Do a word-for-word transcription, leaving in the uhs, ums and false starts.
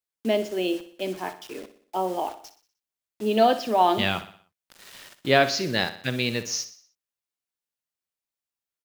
mentally impact you a lot. You know it's wrong. Yeah. Yeah, I've seen that. I mean, it's